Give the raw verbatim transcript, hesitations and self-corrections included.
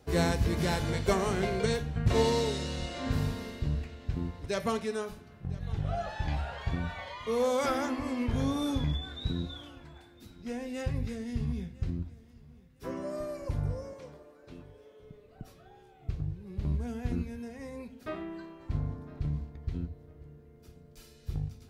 God, you got me going, but oh, is that funky enough? Oh, I'm ooh, yeah, yeah, yeah, yeah.